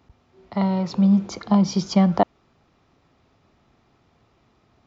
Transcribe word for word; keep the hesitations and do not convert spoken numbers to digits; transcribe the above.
сменить ассистента